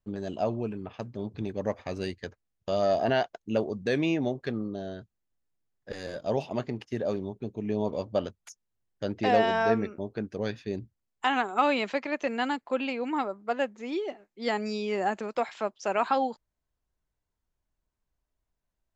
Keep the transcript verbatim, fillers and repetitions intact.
من الأول إن حد ممكن يجرب حاجة زي كده. فأنا لو قدامي ممكن آه، أروح أماكن كتير قوي، ممكن كل يوم أبقى في بلد. فأنتي لو قدامك أم، ممكن تروحي فين؟ انا اه هي فكرة ان انا كل يوم هبقى في بلد دي، يعني هتبقى تحفة بصراحة.